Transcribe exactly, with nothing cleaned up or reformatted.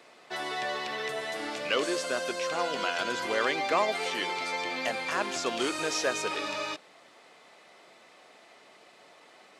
Notice that the trowel man is wearing golf shoes, an absolute necessity.